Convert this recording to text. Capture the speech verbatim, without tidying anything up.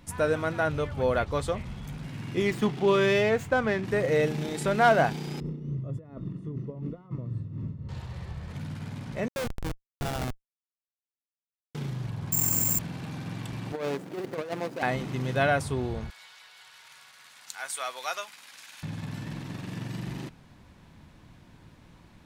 está demandando por acoso y supuestamente él no hizo nada. O sea, supongamos. Entonces, pues quiere que vayamos a intimidar a su a su abogado.